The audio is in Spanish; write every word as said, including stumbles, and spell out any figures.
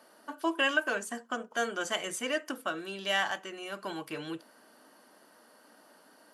No puedo creer lo que me estás contando. O sea, ¿en serio tu familia ha tenido como que mucho